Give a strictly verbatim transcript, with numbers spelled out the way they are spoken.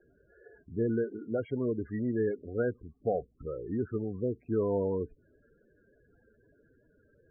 del, lasciamelo definire, rap pop. Io sono un vecchio